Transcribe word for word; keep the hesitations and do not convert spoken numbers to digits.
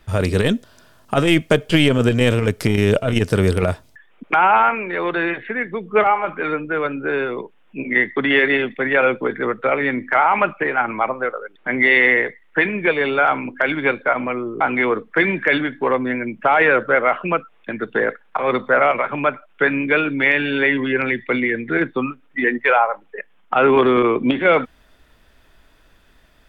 அறிகிறேன். அதை பற்றி எமது நேயர்களுக்கு அறிய தருவீர்களா? நான் ஒரு சிறு குக்கிராமத்திலிருந்து வந்து இங்கே குடியேறி பெரிய அளவுக்கு வெற்றி பெற்றாலும் என் கிராமத்தை நான் மறந்துவிடவில்லை. அங்கே பெண்கள் எல்லாம் கல்வி கற்காமல், அங்கே ஒரு பெண் கல்விக்கூடம், எங்கள் தாயார் பெயர் ரஹ்மத் என்று பெயர், அவர் பெயரால் ரஹ்மத் பெண்கள் மேல்நிலை உயர்நிலைப் பள்ளி என்று தொண்ணூத்தி அஞ்சில் ஆரம்பித்தேன். அது ஒரு மிக